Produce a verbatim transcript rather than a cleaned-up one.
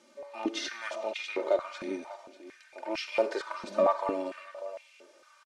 muchísimos puntos de lo que ha conseguido. Incluso antes, cuando estaba con,